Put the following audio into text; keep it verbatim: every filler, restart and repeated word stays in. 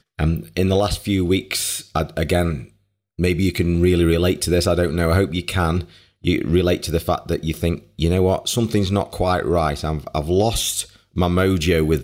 Um, in the last few weeks, I, again, maybe you can really relate to this. I don't know. I hope you can. You relate to the fact that you think, you know what, something's not quite right. I've, I've lost my mojo with